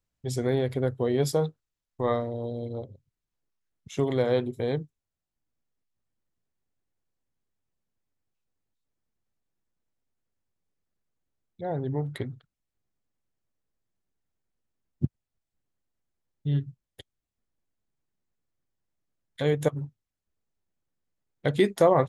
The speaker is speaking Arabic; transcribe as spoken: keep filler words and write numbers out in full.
ميزانية كده كويسة وشغل عالي، فاهم؟ يعني ممكن. مم. أي طب. أكيد طبعا